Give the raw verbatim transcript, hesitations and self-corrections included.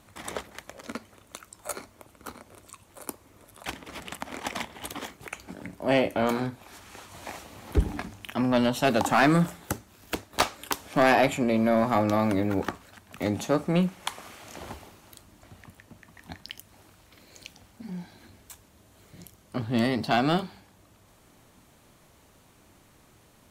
Wait, um, I'm gonna set a timer so I actually know how long it, it took me. Okay, timer.